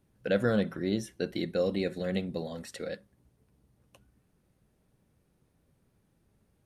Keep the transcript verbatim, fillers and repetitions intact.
But everyone agrees that the ability of learning belongs to it.